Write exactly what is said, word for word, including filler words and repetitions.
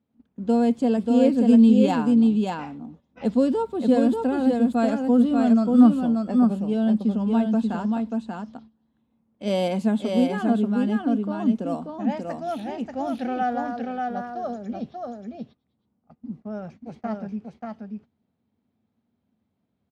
dove c'è la chiesa di Niviano. E poi dopo c'è la strada che fa così, ma non, non so, non, non so, io non ci sono mai passata. Mai passata. E Sasso Guidano rimane qui contro. Resta così, contro la torre, lì. Un po' spostato di costato di